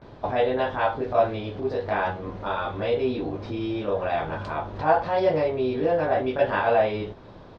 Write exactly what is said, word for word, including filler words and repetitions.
ขออภัยด้วยนะครับคือตอนนี้ผู้จัดการไม่ได้อยู่ที่โรงแรมนะครับถ้าถ้ายังไงมีเรื่องอะไรมีปัญหาอะไร